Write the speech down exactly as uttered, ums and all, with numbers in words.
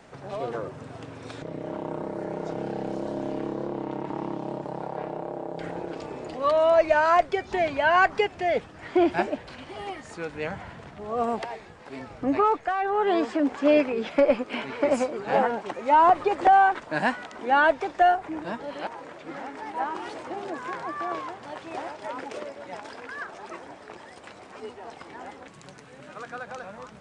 Oh, yaad gitti, yaad gitti. So there. Oh. Go kaivore shimteri. Yaad gitta. Yaad gitta.